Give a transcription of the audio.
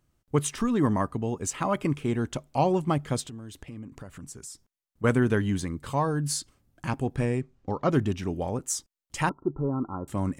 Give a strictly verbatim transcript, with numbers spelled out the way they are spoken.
What's truly remarkable is how I can cater to all of my customers' payment preferences. Whether they're using cards, Apple Pay, or other digital wallets, Tap to Pay on iPhone